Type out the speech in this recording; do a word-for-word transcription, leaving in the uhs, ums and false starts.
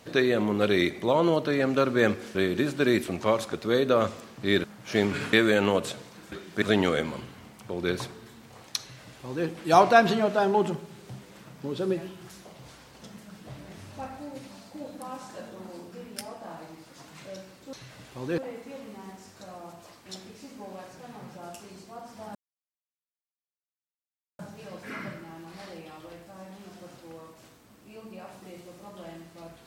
un arī plānotajiem darbiem ir izdarīts un pārskatu veidā ir šim pievienots pie ziņojumam. Paldies. Paldies. Jautājums ziņotājiem, lūdzu. Mūsu amīt. Par ko, ko pārskatu ir jautājums? Paldies. Pieminēts, ka tiks izbūvēts kanalizācijas vecā ielas modernējumā Nerijā, vai tā ir runa par to ilgi apspriesto problēmu par